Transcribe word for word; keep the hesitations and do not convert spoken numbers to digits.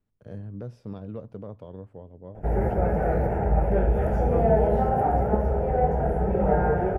آه، بس مع الوقت بقى اتعرفوا على بعض ومش عارف ايه.